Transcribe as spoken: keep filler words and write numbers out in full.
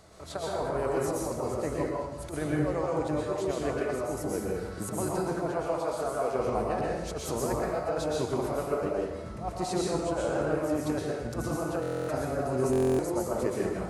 Marszałka Województwa Podlaskiego, w którym biorą udział uczniowie klas ósmych. Zawody wykażą wasze zaangażowanie, szacunek, a też duchu fair play. Bawcie się dobrze, realizujcie do zobaczenia dwudziestego ósmego kwietnia.